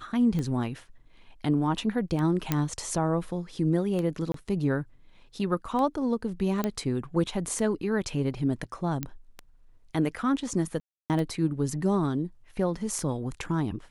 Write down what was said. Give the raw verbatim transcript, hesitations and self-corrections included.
behind his wife, and watching her downcast, sorrowful, humiliated little figure, he recalled the look of beatitude which had so irritated him at the club, and the consciousness that the beatitude was gone filled his soul with triumph.